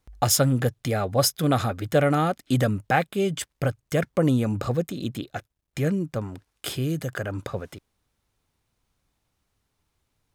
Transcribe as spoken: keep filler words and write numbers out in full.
असङ्गत्या वस्तुनः वितरणात् इदं प्याकेज् प्रत्यर्पणीयं भवति इति अत्यन्तं खेदकरं भवति।